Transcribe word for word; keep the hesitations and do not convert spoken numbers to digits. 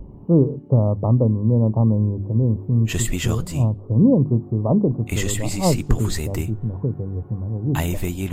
Je suis Jordi et je suis ici pour vous aider à éveiller